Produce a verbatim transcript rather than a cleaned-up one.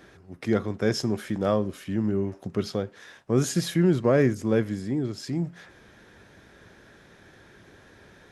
o que acontece no final do filme ou com o personagem. Mas esses filmes mais levezinhos, assim,